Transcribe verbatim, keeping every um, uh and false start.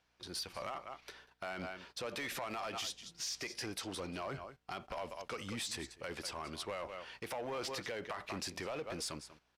and stuff like that. Um, so I do find that I just stick to the tools I know, uh, but I've got used to over time as well. If I was to go back into developing something,